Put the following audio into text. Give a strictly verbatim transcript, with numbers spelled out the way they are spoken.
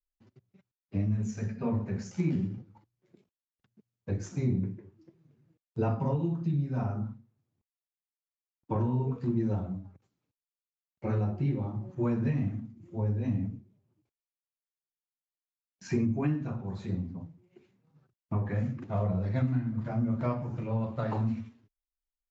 en el sector textil, textil, la productividad, productividad relativa fue de, fue de cincuenta por ciento. Ok, ahora déjenme cambio acá porque luego está ahí.